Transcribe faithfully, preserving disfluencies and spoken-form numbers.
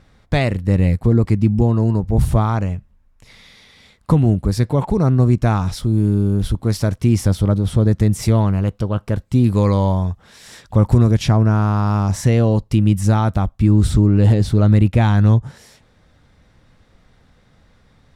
perdere quello che di buono uno può fare. Comunque, se qualcuno ha novità su, su quest'artista, sulla sua detenzione, ha letto qualche articolo, qualcuno che ha una S E O ottimizzata più sul, sull'americano,